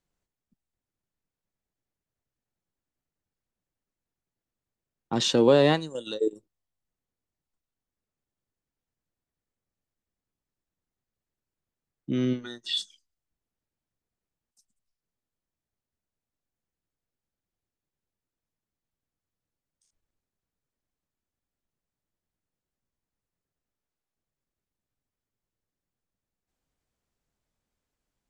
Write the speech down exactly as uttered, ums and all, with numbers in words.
على الشواية يعني ولا ايه؟ مم، ماشي.